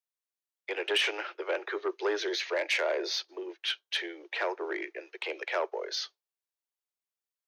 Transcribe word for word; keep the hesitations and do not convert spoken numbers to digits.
In addition, the Vancouver Blazers franchise moved to Calgary and became the Cowboys.